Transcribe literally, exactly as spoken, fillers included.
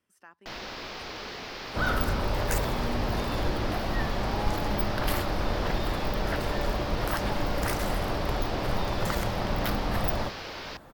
stopping.